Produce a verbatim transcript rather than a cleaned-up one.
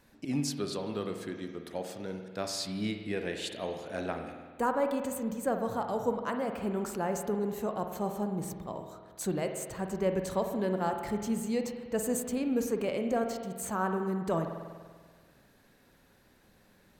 Insbesondere für die Betroffenen, dass sie ihr Recht auch erlangen. Dabei geht es in dieser Woche auch um Anerkennungsleistungen für Opfer von Missbrauch. Zuletzt hatte der Betroffenenrat kritisiert, das System müsse geändert, die Zahlungen deuten.